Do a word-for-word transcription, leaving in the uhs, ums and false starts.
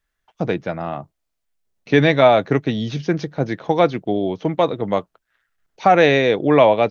하다 있잖아. 걔네가 그렇게 이십 센티미터까지 커가지고 손바닥 그 막 팔에 올라와가지고